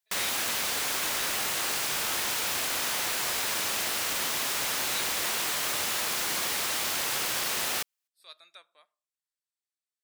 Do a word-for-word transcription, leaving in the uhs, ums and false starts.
so అతను తప్ప